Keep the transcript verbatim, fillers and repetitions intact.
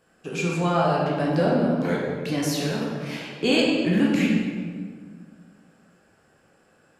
Je, je vois Bibendum, ouais. Bien sûr, et Le Puy.